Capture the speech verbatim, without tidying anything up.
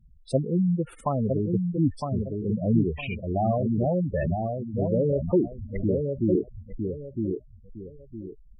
some indefinably definable in anguish, allowed now and then a ray of hope to appear.